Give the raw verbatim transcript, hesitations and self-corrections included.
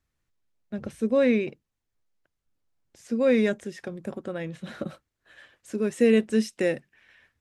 なんかすごい、すごいやつしか見たことないんです。すごい整列して、